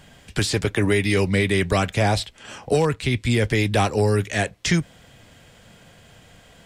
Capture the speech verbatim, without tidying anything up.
Pacifica Radio Mayday broadcast, or K P F A dot org at two